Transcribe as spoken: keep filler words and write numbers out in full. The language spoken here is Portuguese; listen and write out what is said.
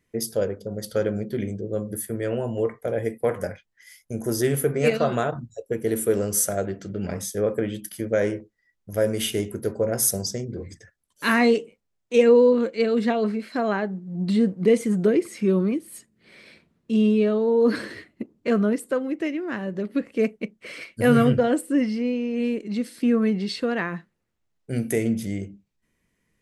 a história, que é uma história muito linda. O nome do filme é Um Amor para Recordar. Inclusive, foi bem Eu, aclamado na época que ele foi lançado e tudo mais. Eu acredito que vai, vai mexer aí com o teu coração, sem dúvida. ai, eu, eu já ouvi falar de- desses dois filmes e eu, eu não estou muito animada, porque eu não gosto de, de filme de chorar. Entendi.